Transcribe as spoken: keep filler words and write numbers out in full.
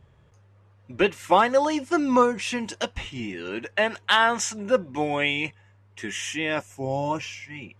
But finally the merchant appeared and asked the boy to share four sheep.